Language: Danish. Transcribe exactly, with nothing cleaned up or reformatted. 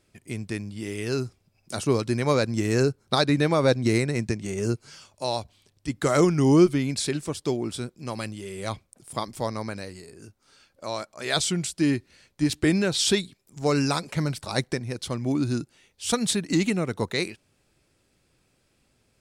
end den jagede. Altså, det er nemmere at være den jagede. Nej, det er nemmere at være den jagende end den jagede. Og det gør jo noget ved ens selvforståelse, når man jager, frem for når man er jaget. Og, og jeg synes, det, det er spændende at se, hvor langt kan man strække den her tålmodighed. Sådan set ikke, når det går galt.